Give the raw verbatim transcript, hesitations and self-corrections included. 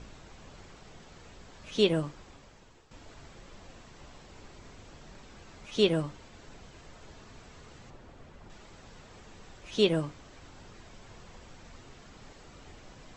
Giro. Giro. Giro.